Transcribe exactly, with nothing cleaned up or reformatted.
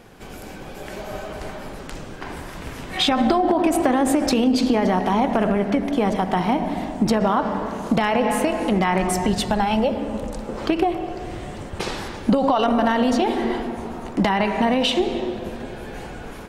शब्दों को किस तरह से चेंज किया जाता है, परिवर्तित किया जाता है जब आप डायरेक्ट से इनडायरेक्ट स्पीच बनाएंगे। ठीक है, दो कॉलम बना लीजिए, डायरेक्ट नरेशन